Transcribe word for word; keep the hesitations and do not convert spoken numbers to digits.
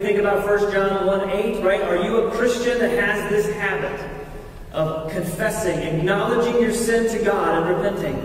Think about First John one eight, right? Are you a Christian that has this habit of confessing, acknowledging your sin to God and repenting?